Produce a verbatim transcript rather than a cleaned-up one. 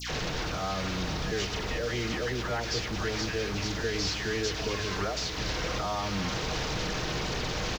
Um, every, every practice he brings it and he's very serious about his reps. Um,